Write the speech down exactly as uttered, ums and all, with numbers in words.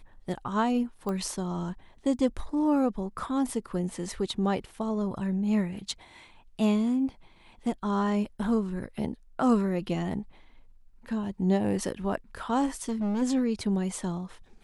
that I foresaw the deplorable consequences which might follow our marriage, and that I, over and over again, God knows at what cost of misery to myself,